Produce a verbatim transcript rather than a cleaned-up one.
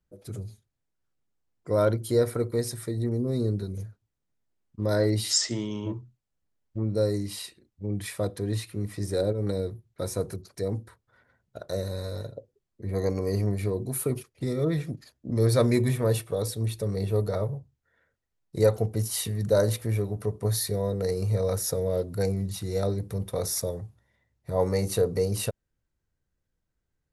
Outro. Claro que a frequência foi diminuindo, né? Mas Sim. um das, um dos fatores que me fizeram, né, passar tanto tempo é, jogando o mesmo jogo foi porque os meus amigos mais próximos também jogavam. E a competitividade que o jogo proporciona em relação a ganho de elo e pontuação realmente é bem